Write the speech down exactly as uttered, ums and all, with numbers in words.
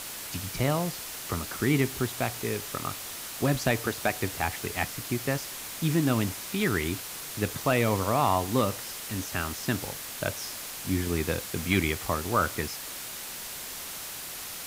details from a creative perspective, from a website perspective to actually execute this, even though in theory, the play overall looks and sounds simple. That's usually the, the beauty of hard work, is